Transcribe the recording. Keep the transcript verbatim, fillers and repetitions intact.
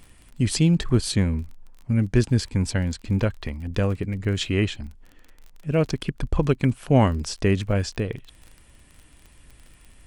You seem to assume when a business concerns conducting a delicate negotiation, it ought to keep the public informed stage by stage.